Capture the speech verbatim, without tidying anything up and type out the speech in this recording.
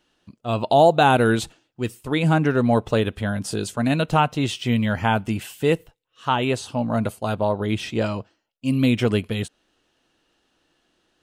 Of all batters with three hundred or more plate appearances, Fernando Tatis Junior had the fifth highest home run to fly ball ratio in Major League Baseball.